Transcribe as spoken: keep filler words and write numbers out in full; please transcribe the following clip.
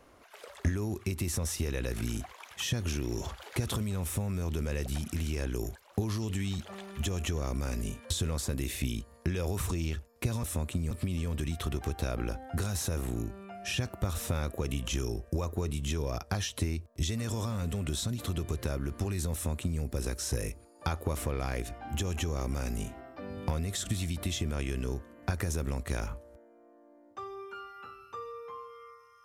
L'eau est essentielle à la vie. Chaque jour, quatre mille enfants meurent de maladies liées à l'eau. Aujourd'hui, Giorgio Armani se lance un défi, leur offrir quarante enfants quarante millions de litres d'eau potable. Grâce à vous, chaque parfum Acquadigio ou Acquadigio à acheter générera un don de cent litres d'eau potable pour les enfants qui n'y ont pas accès. Aqua for Life, Giorgio Armani. En exclusivité chez Marionneau, à Casablanca.